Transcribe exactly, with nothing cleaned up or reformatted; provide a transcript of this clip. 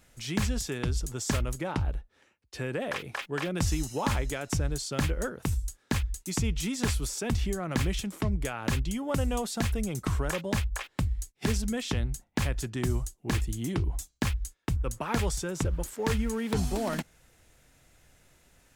Jesus is the Son of God. Today, we're going to see why God sent his Son to earth. You see, Jesus was sent here on a mission from God, and do you want to know something incredible? His mission had to do with you. The Bible says that before you were even born,